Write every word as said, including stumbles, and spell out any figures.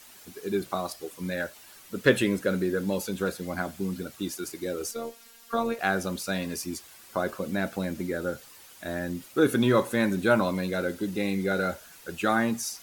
it, it is possible from there. The pitching is going to be the most interesting one, how Boone's going to piece this together. So probably, as I'm saying, is he's probably putting that plan together. And really for New York fans in general, I mean, you got a good game. You got a, a Giants